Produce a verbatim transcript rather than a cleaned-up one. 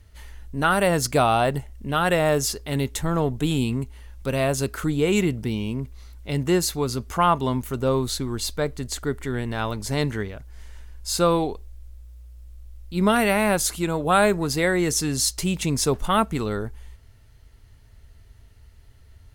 not as God, not as an eternal being, but as a created being, and this was a problem for those who respected Scripture in Alexandria. So you might ask, you know, why was Arius's teaching so popular?